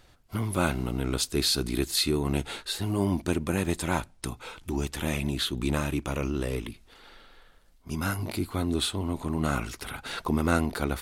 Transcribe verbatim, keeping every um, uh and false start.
non vanno nella stessa direzione, se non per breve tratto, due treni su binari paralleli. Mi manchi quando sono con un'altra, come manca la